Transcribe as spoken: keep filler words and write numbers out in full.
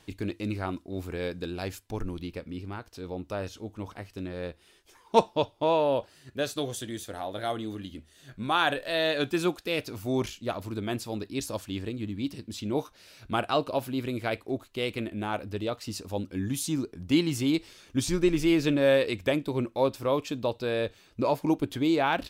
hier kunnen ingaan over uh, de live porno die ik heb meegemaakt. Uh, want dat is ook nog echt een... Uh... Ho, ho, ho. Dat is nog een serieus verhaal, daar gaan we niet over liegen. Maar uh, het is ook tijd voor, ja, voor de mensen van de eerste aflevering. Jullie weten het misschien nog. Maar elke aflevering ga ik ook kijken naar de reacties van Lucille Delisée. Lucille Delisée is een, uh, ik denk toch een oud vrouwtje dat uh, de afgelopen twee jaar